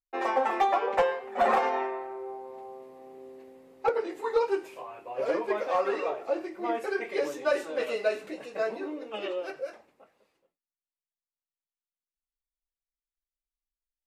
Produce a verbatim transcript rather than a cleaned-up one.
I believe we got it. I, I, I think, Ali, right. I think we nice got it. Yes, nice picking, nice picking on you.